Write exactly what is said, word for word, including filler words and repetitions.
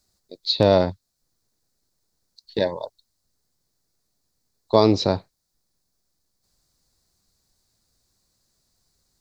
अच्छा। क्या बात। कौन सा?